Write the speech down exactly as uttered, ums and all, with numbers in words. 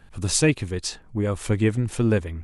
For the sake of it, we are forgiven for living.